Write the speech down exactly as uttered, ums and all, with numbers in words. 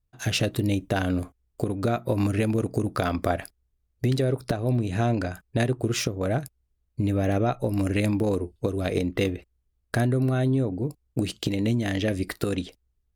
ashatu n'etaano kuruga omu rurembo rukuru Kampala. Bingi abarikutaaha omu ihanga nari kurushohora nibaraba omu rurembo oru orwa Entebbe, kandi omwanya ogu guhikine n'enyanja Victoria.